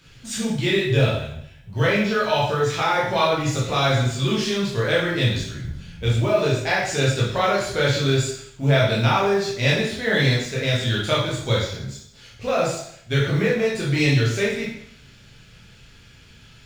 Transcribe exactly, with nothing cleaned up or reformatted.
To get it done, Grainger offers high-quality supplies and solutions for every industry, as well as access to product specialists who have the knowledge and experience to answer your toughest questions. Plus, their commitment to being your safety